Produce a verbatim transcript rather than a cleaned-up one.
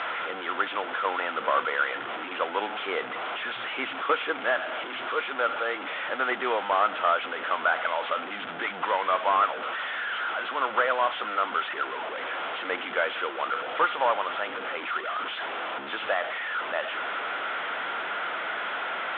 in the original Conan the Barbarian. He's a little kid. Just he's pushing that he's pushing that thing, and then they do a montage and they come back and all of a sudden he's the big grown up Arnold. I just want to rail off some numbers here real quick to make you guys feel wonderful. First of all, I want to thank the Patreons. Just that that